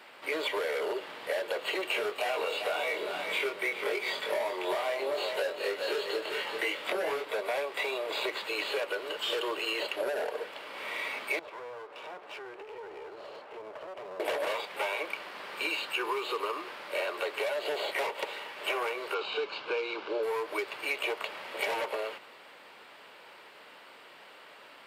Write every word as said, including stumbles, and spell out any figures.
Israel and the future Palestine should be based on lines that existed before the nineteen sixty-seven Middle East War. Israel captured areas including the West Bank, East Jerusalem, and the Gaza Strip during the Six-Day War with Egypt, Jordan,